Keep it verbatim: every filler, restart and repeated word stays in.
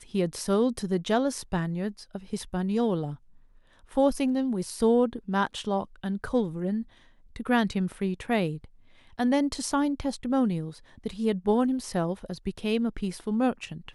he had sold to the jealous Spaniards of Hispaniola, forcing them with sword, matchlock, and culverin to grant him free trade, and then to sign testimonials that he had borne himself as became a peaceful merchant.